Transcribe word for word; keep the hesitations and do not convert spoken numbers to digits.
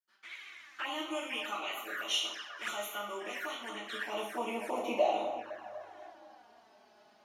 قلم رو روی کاغذ گذاشتم. میخواستم به او بفهمونم که کار فوری و فوتی دارم.